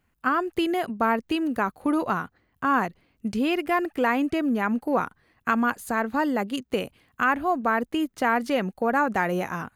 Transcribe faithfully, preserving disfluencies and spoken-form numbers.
ᱟᱢ ᱛᱤᱱᱟᱹᱜ ᱵᱟᱹᱲᱛᱤᱢ ᱜᱟᱹᱠᱷᱩᱲᱚᱜᱼᱟ ᱟᱨ ᱰᱷᱮᱨ ᱜᱟᱱ ᱠᱞᱟᱭᱮᱱᱴ ᱮᱢ ᱧᱟᱢ ᱠᱚᱣᱟ, ᱟᱢᱟᱜ ᱥᱟᱨᱵᱷᱟᱨ ᱞᱟᱹᱜᱤᱫ ᱛᱮ ᱟᱨᱦᱚᱸ ᱵᱟᱹᱲᱛᱤ ᱪᱟᱨᱡᱽ ᱮᱢ ᱠᱚᱨᱟᱣ ᱫᱟᱲᱮᱭᱟᱜᱼᱟ ᱾